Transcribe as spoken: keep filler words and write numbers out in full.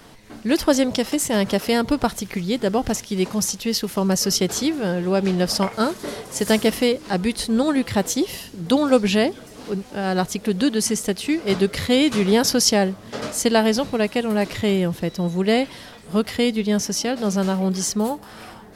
Le troisième café, c'est un café un peu particulier, d'abord parce qu'il est constitué sous forme associative, loi mille neuf cent un. C'est un café à but non lucratif, dont l'objet, à l'article deux de ses statuts, est de créer du lien social. C'est la raison pour laquelle on l'a créé, en fait. On voulait recréer du lien social dans un arrondissement